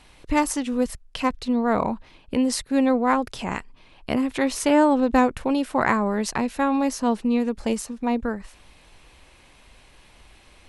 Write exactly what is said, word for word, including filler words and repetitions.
passage with Captain Rowe in the schooner Wildcat, and after a sail of about twenty-four hours, I found myself near the place of my birth.